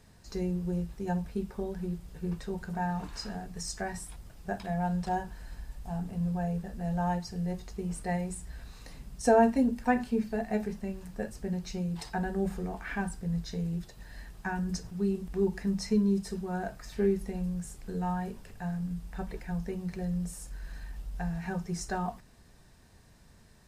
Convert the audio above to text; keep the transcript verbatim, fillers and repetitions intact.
to do with the young people who, who talk about uh, the stress that they're under um, in the way that their lives are lived these days. So I think thank you for everything that's been achieved, and an awful lot has been achieved, and we will continue to work through things like um, Public Health England's uh, Healthy Start